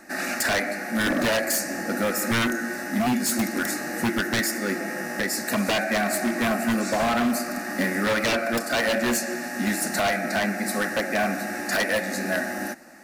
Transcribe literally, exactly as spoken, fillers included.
tight rear decks that go through, you need the sweepers. Sweepers basically, basically come back down, sweep down through the bottoms, and if you really got real tight edges, you use the tighten. Tighten gets right back down, tight edges in there.